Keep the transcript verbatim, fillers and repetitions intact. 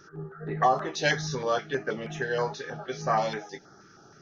The architect selected the material to emphasize the